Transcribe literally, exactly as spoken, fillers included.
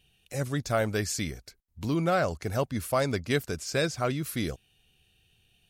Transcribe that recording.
every time they see it. Blue Nile can help you find the gift that says how you feel.